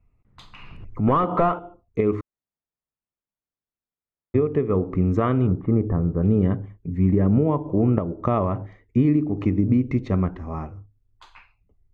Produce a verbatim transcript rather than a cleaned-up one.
Mwaka elfu vyote vya upinzani nchini Tanzania viliamua kuunda Ukawa ili kukidhibiti chama tawala.